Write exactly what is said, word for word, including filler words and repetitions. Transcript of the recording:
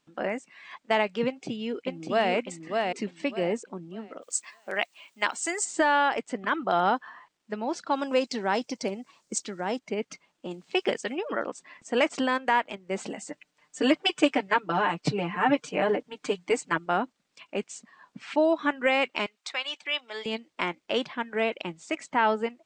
numbers that are given to you in words, in words to figures or numerals. All right. Now, since uh, it's a number, the most common way to write it in is to write it in figures or numerals. So let's learn that in this lesson. So let me take a number. Actually, I have it here. Let me take this number. It's four hundred twenty-three million eight hundred six thousand